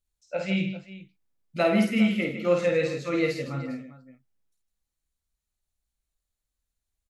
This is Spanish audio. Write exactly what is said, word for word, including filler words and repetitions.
Así, la viste y dije, yo sé de ese, soy ese más bien.